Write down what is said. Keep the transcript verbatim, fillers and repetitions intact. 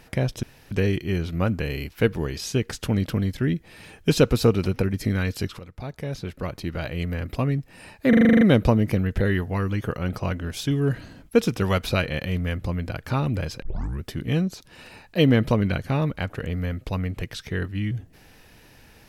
Today is Monday, February sixth, twenty twenty-three. This episode of the thirty-two ninety-six Weather Podcast is brought to you by Amen Plumbing. Amen Plumbing can repair your water leak or unclog your sewer. Visit their website at amen plumbing dot com. That's with two N's. amen plumbing dot com. After Amen Plumbing takes care of you,